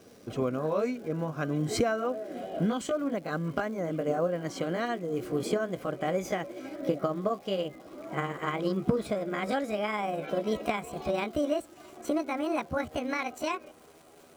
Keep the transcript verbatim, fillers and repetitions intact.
Bueno, hoy hemos anunciado no solo una campaña de envergadura nacional, de difusión, de fortaleza, que convoque a, al impulso de mayor llegada de turistas estudiantiles, sino también la puesta en marcha